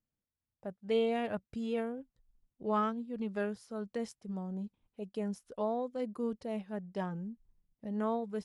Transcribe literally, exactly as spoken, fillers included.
But there appeared one universal testimony against all the good I had done and all the